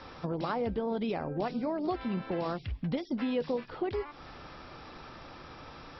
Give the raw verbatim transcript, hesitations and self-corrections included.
reliability are what you're looking for, this vehicle couldn't